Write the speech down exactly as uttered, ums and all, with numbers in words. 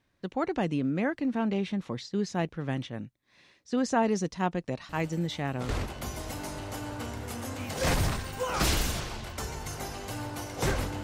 Supported by the American Foundation for Suicide Prevention. Suicide is a topic that hides in the shadows.